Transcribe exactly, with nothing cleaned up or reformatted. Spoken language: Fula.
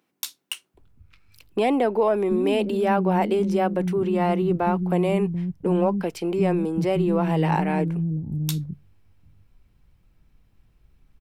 Nyande go'o min meɗi yago haɗeji ha Baturiya Riba konen ɗum wakkati ndiyam min jari wahala aradu.